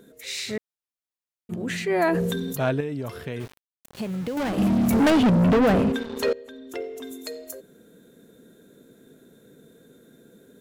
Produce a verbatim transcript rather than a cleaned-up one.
是不是 بله یا خیر เห็นด้วยไม่เห็นด้วย